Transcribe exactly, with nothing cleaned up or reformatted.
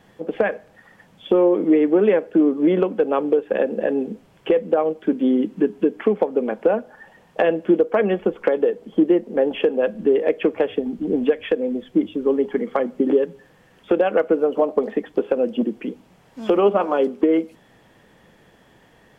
percent. So we really have to relook the numbers and, and get down to the, the, the truth of the matter. And to the Prime Minister's credit, he did mention that the actual cash in, injection in his speech is only twenty-five billion. So that represents one point six percent of G D P. Mm. So those are my big